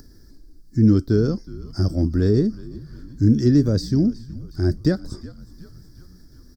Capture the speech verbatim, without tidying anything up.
une hauteur, un remblai, une élévation, un tertre,